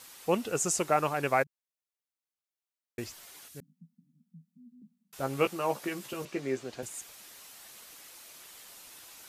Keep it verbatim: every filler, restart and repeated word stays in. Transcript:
Und es ist sogar noch eine weitere Pflicht. Dann würden auch Geimpfte und Genesene Tests.